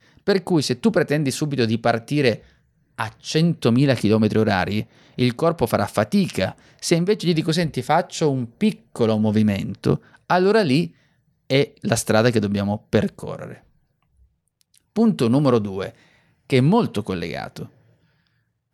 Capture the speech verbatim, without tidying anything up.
Per cui se tu pretendi subito di partire a centomila chilometri orari, il corpo farà fatica. Se invece gli dico senti faccio un piccolo movimento, allora lì è la strada che dobbiamo percorrere. Punto numero due, che è molto collegato.